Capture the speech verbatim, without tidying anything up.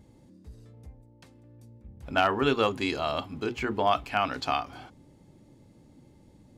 And I really love the uh, butcher block countertop.